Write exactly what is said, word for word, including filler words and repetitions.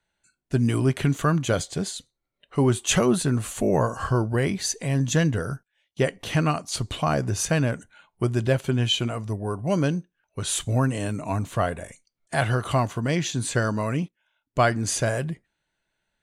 The newly confirmed justice, who was chosen for her race and gender, yet cannot supply the Senate with the definition of the word woman, was sworn in on Friday. At her confirmation ceremony, Biden said,